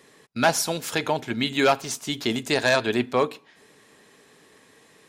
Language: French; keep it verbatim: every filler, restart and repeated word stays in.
Masson fréquente le milieu artistique et littéraire de l'époque.